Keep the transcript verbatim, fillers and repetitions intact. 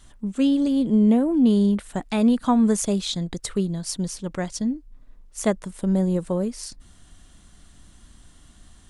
"Really no need for any conversation between us, Miss Le Breton," said the familiar voice.